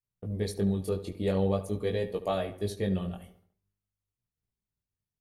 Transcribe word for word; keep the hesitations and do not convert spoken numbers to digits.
Beste multzo txikiago batzuk ere topa daitezke nonahi.